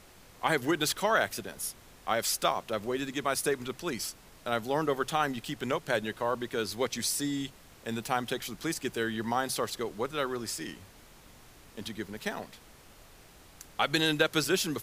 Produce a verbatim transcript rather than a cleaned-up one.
I have witnessed car accidents. I have stopped. I've waited to give my statement to police. And I've learned over time you keep a notepad in your car because what you see and the time it takes for the police to get there, your mind starts to go, what did I really see? And to give an account. I've been in a deposition before.